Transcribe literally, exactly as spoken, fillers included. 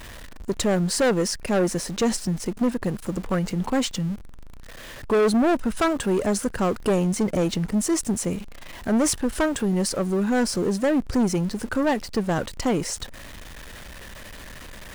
the term service carries a suggestion significant for the point in question, grows more perfunctory as the cult gains in age and consistency, and this perfunctoriness of the rehearsal is very pleasing to the correct devout taste.